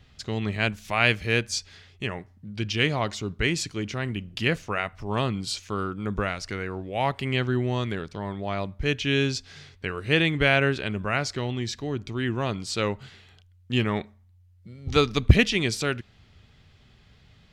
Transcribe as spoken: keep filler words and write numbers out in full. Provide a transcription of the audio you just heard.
Francisco only had five hits. You know, the Jayhawks were basically trying to gift wrap runs for Nebraska. They were walking everyone. They were throwing wild pitches. They were hitting batters, and Nebraska only scored three runs. So, you know, the the pitching has started